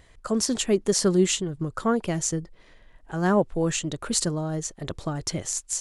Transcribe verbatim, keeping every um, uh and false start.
Concentrate the solution of meconic acid, allow a portion to crystallize, and apply tests.